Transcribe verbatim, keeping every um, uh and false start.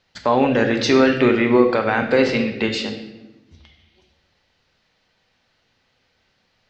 found a ritual to revoke a vampire's invitation.